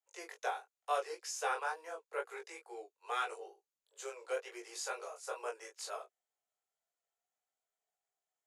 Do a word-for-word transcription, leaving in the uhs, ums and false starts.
तिक्ता अधिक सामान्य प्रकृतिको मान हो जुन गतिविधिसँग सम्बन्धित छ।